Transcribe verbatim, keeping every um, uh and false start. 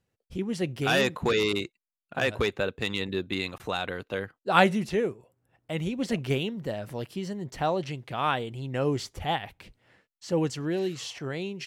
He was a game. I equate I equate that opinion to being a flat earther. I do too. And he was a game dev. Like, he's an intelligent guy and he knows tech. So it's really strange